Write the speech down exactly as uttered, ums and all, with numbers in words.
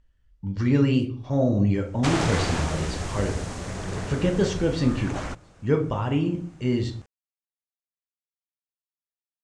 really hone your own personality as part of it. Forget the scripts and cues. Your body is